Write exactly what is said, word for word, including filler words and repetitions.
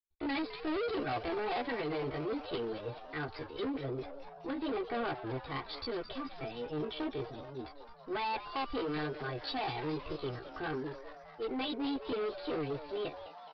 The most familiar of them I ever remember meeting with, out of England, was in a garden attached to a cafe in Trebizond, where, hopping round my chair and picking up crumbs, it made me feel curiously ill.